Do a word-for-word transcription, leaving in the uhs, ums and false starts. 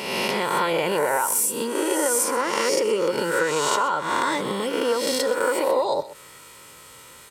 find anywhere else. Those who aren't actively looking for a new job might be open to the perfect role.